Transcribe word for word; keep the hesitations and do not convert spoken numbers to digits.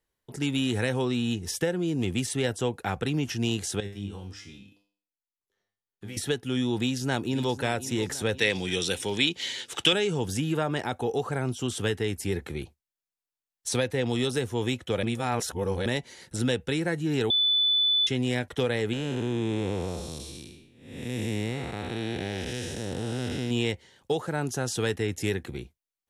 jednotlivých reholí s termínmi vysviacok a primičných svätých omší. Vysvetľujú význam invokácie k svätému Jozefovi, v ktorej ho vzývame ako ochrancu svätej cirkvi. Svätému Jozefovi, ktoré my vás chorojeme, sme priradili ručenia, ktoré vy... nie ochranca svätej cirkvi.